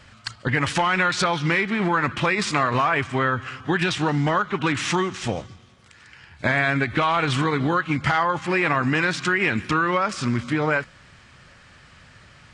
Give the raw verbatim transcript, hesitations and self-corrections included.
are going to find ourselves, maybe we're in a place in our life where we're just remarkably fruitful, and that God is really working powerfully in our ministry and through us, and we feel that